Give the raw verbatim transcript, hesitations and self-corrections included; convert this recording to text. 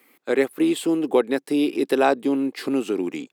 Referee سُنٛد گۄڈٕنیتھٕے اطلاع دِیُن چھُنہٕ ضروٗری۔